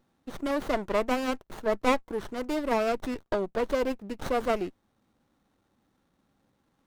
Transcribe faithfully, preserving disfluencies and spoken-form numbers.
वैष्णव संप्रदायांत स्वता कृष्णदेवरायाची औपचारीक दिक्षा जाली.